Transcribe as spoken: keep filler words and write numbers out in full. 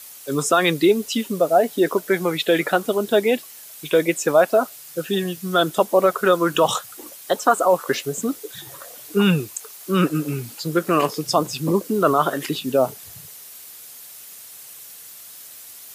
Ich muss sagen, in dem tiefen Bereich, hier guckt euch mal, wie steil die Kante runtergeht. Wie steil geht's hier weiter? Da fühle ich mich mit meinem Top-Water-Cooler wohl doch etwas aufgeschmissen. Mm, mm, mm, mm. Zum Glück nur noch so zwanzig Minuten, danach endlich wieder